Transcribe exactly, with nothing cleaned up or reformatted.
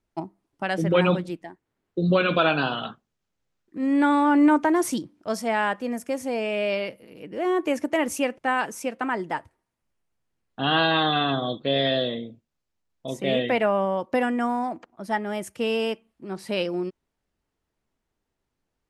para Un hacer una bueno, joyita. un bueno para nada. No, no tan así. O sea, tienes que ser, eh, tienes que tener cierta, cierta maldad. Ah, ok, ok. Sí, pero, pero no, o sea, no es que, no sé, un